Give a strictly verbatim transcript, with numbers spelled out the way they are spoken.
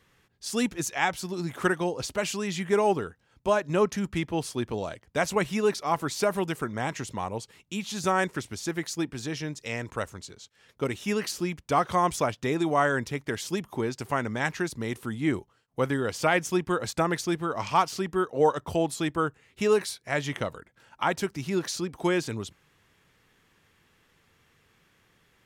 Sleep is absolutely critical, especially as you get older. But no two people sleep alike. That's why Helix offers several different mattress models, each designed for specific sleep positions and preferences. Go to helix sleep dot com slash dailywire and take their sleep quiz to find a mattress made for you. Whether you're a side sleeper, a stomach sleeper, a hot sleeper, or a cold sleeper, Helix has you covered. I took the Helix sleep quiz and was